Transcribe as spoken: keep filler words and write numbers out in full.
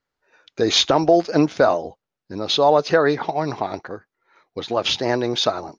They stumbled and fell, and the solitary horn-honker was left standing silent.